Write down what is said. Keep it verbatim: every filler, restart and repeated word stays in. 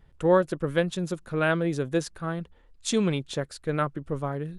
Towards the prevention of calamities of this kind, too many checks cannot be provided.